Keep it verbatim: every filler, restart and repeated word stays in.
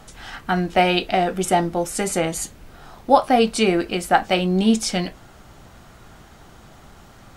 and they uh, resemble scissors. What they do is that they neaten